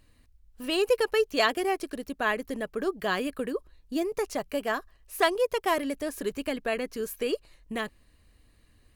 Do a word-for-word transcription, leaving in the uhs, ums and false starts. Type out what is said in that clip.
వేదికపై త్యాగరాజ కృతి పాడుతున్నప్పుడు గాయకుడు ఎంత చక్కగా, సంగీతకారులతో శృతి కలిపాడో చూస్తే నాకు